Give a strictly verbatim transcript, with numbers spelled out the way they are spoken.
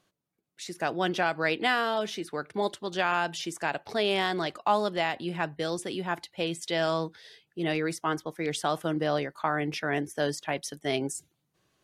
she's got one job right now. She's worked multiple jobs. She's got a plan, like all of that. You have bills that you have to pay still. You know, you're responsible for your cell phone bill, your car insurance, those types of things.